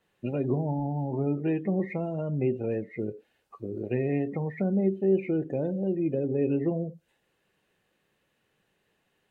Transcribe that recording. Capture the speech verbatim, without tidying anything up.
Le grand regrettant sa maîtresse, regrettant sa maîtresse, car il avait raison.